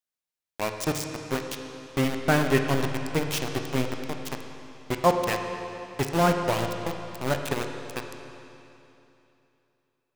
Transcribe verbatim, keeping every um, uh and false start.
of which, being founded on the distinction between the subject and the object, is likewise molecular.